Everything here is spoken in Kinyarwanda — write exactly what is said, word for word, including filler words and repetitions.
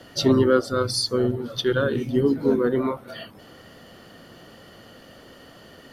Abakinnyi bazaserukira igihugu barimo